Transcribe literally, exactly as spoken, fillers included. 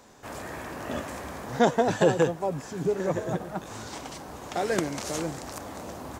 Safado, se vergonha. Calma, calma.